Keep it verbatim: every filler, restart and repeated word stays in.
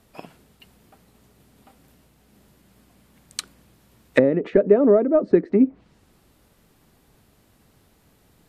And it shut down right about sixty.